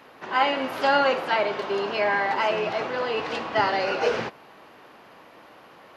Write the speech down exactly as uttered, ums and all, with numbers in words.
I'm so excited to be here. I, I really think that I, I